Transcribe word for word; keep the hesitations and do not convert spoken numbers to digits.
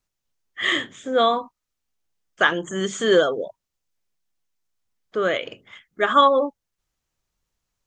是哦，长知识了我。对，然后